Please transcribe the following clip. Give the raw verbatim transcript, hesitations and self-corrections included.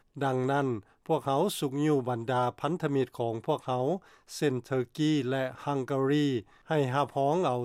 ดังนั้นพวกเขาสุกอยู่บรรดาพันธมิตรของพวกเขาเช่นเทอร์กีและฮังการีให้รับรองเอา